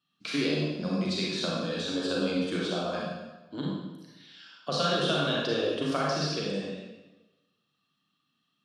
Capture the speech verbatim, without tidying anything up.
kvæg nogle af de ting, som, som jeg tager med i bestyrelsesarbejde. Mm. Og så er det jo sådan, at øh, du faktisk øh,